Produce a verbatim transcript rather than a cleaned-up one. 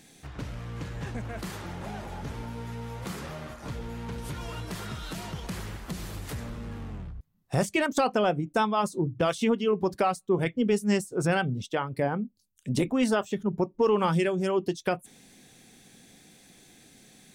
Hezky den, přátelé, vítám vás u dalšího dílu podcastu Hackni Business s Janem Měšťánkem. Děkuji za všechnu podporu na hero hero tečka